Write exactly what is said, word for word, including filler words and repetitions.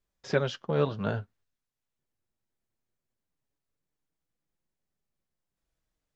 cenas com eles, né?